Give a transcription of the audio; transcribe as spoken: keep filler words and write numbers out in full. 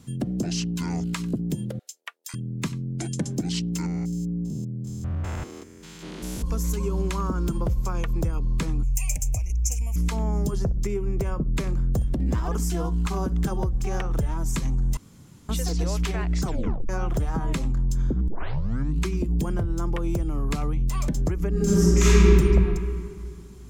Let's go. Let's go. Passei um ano, number five, ndia benga. Touch my phone, hoje deep, ndia benga. Now the your code, cabo girl, real sing. Just a track, cabo girl, real link. Be when a Lambo in a Rari. Riven